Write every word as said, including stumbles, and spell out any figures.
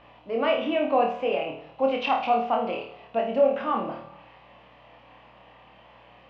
They might hear God saying, go to church on Sunday, but they don't come.